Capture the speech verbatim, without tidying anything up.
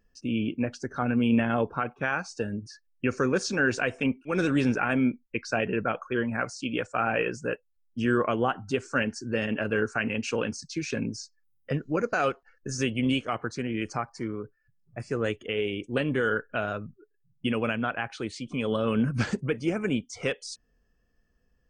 the Next Economy Now podcast. And, you know, for listeners, I think one of the reasons I'm excited about Clearinghouse C D F I is that you're a lot different than other financial institutions. And what about, this is a unique opportunity to talk to, I feel like, a lender, uh, you know, when I'm not actually seeking a loan, but, but do you have any tips